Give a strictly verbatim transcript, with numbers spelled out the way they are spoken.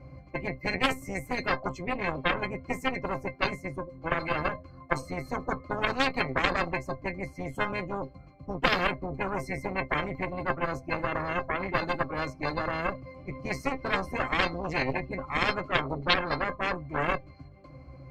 लेकिन फिर भी शीशे का कुछ भी नहीं होता, लेकिन किसी भी तरह से कई शीशों को तोड़ा गया है और शीशों को तोड़ने के बाद आप देख सकते हैं कि शीशों में जो टूटा है, टूटे हुए शीशे में पानी फेंकने का प्रयास किया जा रहा है, पानी डालने का प्रयास किया जा रहा है कि किसी तरह से आग बुझे, लेकिन आग का गुब्बार लगातार जो है